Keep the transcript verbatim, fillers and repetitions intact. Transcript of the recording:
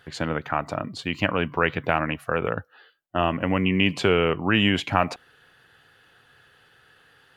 into the content. So you can't really break it down any further. Um, and when you need to reuse content,